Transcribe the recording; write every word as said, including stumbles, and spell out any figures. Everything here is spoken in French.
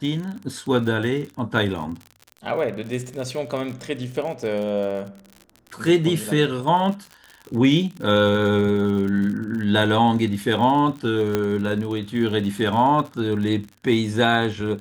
Chine, soit d'aller en Thaïlande. Ah ouais, de destinations quand même très différentes. Euh, très différentes, oui. Euh, la langue est différente, euh, la nourriture est différente, les paysages